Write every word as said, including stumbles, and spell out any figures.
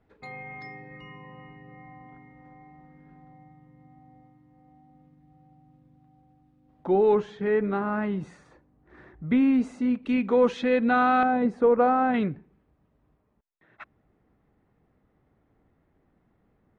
Goxe naiz, biziki goxe naiz orain.